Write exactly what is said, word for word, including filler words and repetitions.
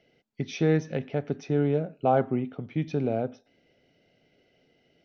It shares a cafeteria, library, computer labs,